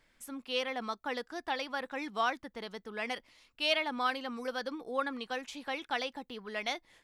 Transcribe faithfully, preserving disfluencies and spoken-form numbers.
கேரள மக்களுக்கு தலைவர்கள் வாழ்த்து தெரிவித்துள்ளனர். கேரள மாநிலம் முழுவதும் ஓணம் நிகழ்ச்சிகள் களை கட்டியுள்ளன.